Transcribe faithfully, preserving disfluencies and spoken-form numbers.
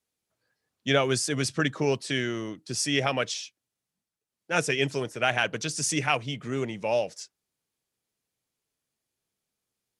you know, it was, it was pretty cool to, to see how much, not to say influence that I had, but just to see how he grew and evolved.